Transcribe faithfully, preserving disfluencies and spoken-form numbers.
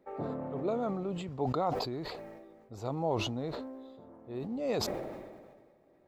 Problemem ludzi bogatych, zamożnych nie jest